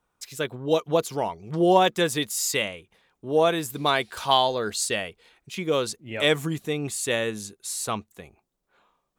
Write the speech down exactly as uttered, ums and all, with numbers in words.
He's like, what? What's wrong? What does it say? What does the, my collar say? And she goes, yep. Everything says something.